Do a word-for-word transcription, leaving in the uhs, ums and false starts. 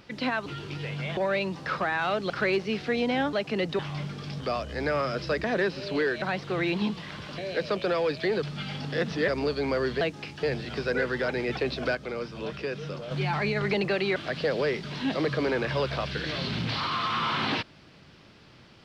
To have boring crowd like crazy for you now, like an adult. About and now it's like, God, it is. It's weird. Your high school reunion. It's something I always dreamed of. It's yeah. I'm living my revenge like, because I never got any attention back when I was a little kid. So. Yeah. Are you ever gonna go to your? I can't wait. I'm gonna come in in a helicopter.